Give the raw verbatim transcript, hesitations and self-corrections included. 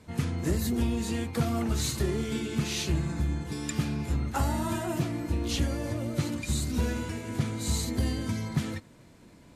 There's music on the station, I'm just listening.